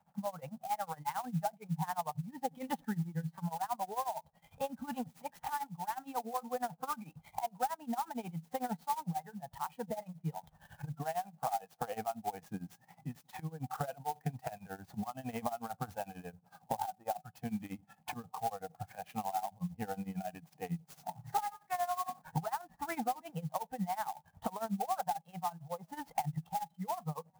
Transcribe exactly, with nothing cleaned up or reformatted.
voting and a renowned judging panel of music industry leaders from around the world, including six-time Grammy Award winner Fergie and Grammy-nominated singer-songwriter Natasha Bedingfield. The grand prize for Avon Voices is two incredible contenders. One an Avon representative will have the opportunity to record a professional album here in the United States. Round three voting is open now. To learn more about Avon Voices and to cast your vote,